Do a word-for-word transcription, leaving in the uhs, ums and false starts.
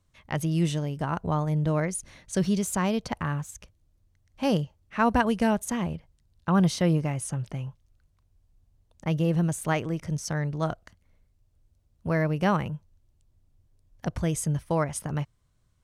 as he usually got while indoors, so he decided to ask, "Hey, how about we go outside? I want to show you guys something." I gave him a slightly concerned look. "Where are we going?" "A place in the forest that my